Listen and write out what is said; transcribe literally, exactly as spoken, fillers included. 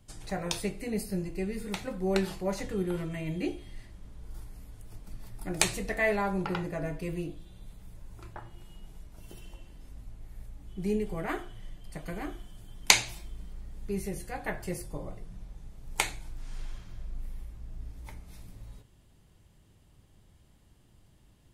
చాలా శక్తిని ఇస్తుంది. కివీ ఫ్రూట్ లో బోల్డ్ పోషక విలువలు ఉన్నాయండి. మనకి చింతకాయ లాగా ఉంటుంది కదా కివీ, దీన్ని కూడా చక్కగా పీసెస్ గా కట్ చేసుకోవాలి.